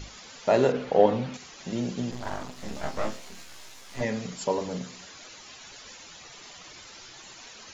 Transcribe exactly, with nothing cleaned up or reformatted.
Pilot owned Linn Ingham and Abraham Solomon.